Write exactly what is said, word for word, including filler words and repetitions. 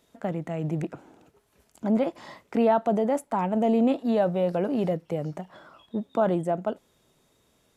ಕರಿತಾ ಇದ್ದೀವಿ. ಅಂದರೆ ಕ್ರಿಯಾಪದದ ಸ್ಥಾನದಲ್ಲಿನೇ ಈ ಅವ್ಯಯಗಳು ಇರುತ್ತೆ ಅಂತ. For example